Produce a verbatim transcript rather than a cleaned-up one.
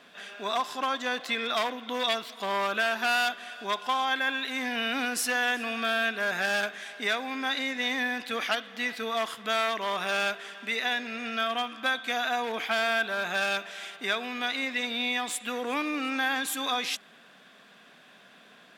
وأخرجت الأرض أثقالها وقال الإنسان ما لها يومئذ تحدث أخبارها بأن ربك أوحى لها يومئذ يصدر الناس أشتاتا